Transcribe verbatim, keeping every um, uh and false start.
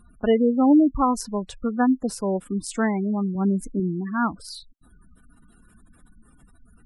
but it is only possible to prevent the soul from straying when one is in the house.